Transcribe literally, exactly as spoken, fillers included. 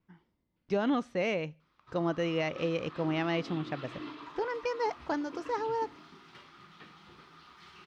Yo no sé, como te diga, eh, como ella me ha dicho muchas veces. ¿Tú no entiendes? Cuando tú seas abuela,